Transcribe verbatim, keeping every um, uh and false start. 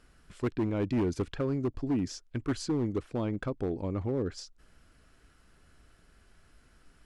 conflicting ideas of telling the police and pursuing the flying couple on a horse.